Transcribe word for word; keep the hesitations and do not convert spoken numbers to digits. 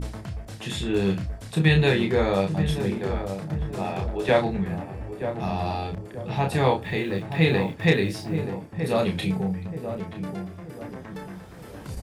就是这边的一个也是一个呃国家公园，啊、呃，它叫佩雷佩雷佩雷斯，不知道你们听过没？不知道你们听过没？